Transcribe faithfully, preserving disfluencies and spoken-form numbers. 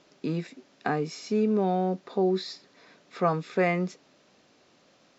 if I see more posts from friends